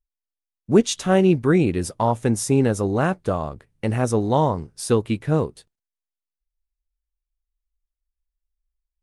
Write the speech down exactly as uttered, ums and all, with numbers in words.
Which tiny breed is often seen as a lapdog and has a long, silky coat?